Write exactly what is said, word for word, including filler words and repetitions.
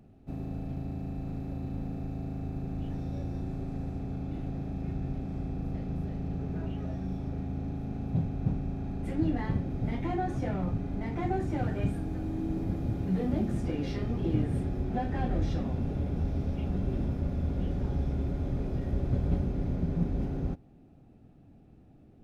次は中野省、中野省です。The next station is Nakano-sho.